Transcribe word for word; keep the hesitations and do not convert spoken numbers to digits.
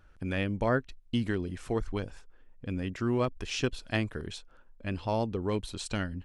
And they embarked eagerly forthwith, and they drew up the ship's anchors, and hauled the ropes astern.